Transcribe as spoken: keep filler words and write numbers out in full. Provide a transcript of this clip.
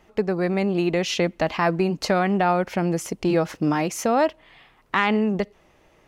to the women leadership that have been churned out from the city of Mysore and the